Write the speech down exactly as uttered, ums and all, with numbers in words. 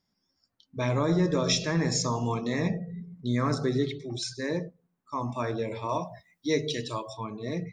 برای داشتن سامانه نیاز به یک پوسته، کامپایلرها، یک کتابخانه